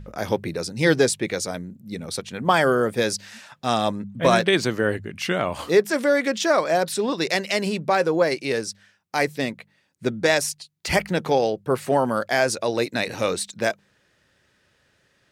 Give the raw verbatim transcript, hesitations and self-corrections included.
I hope he doesn't hear this because I'm, you know, such an admirer of his. Um, but and it is a very good show. It's a very good show. Absolutely. And and he, by the way, is, I think, the best technical performer as a late night host that